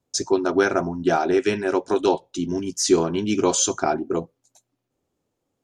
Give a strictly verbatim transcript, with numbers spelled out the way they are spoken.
Seconda guerra mondiale vennero prodotti munizioni di grosso calibro.